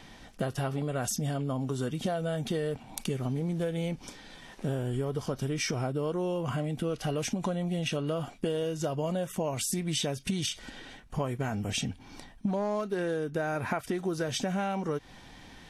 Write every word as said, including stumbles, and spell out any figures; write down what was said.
در تقویم رسمی هم نامگذاری کردن که گرامی می‌داریم یاد خاطره شهدا رو. همینطور تلاش میکنیم که انشالله به زبان فارسی بیش از پیش پایبند باشیم. ما در هفته گذشته هم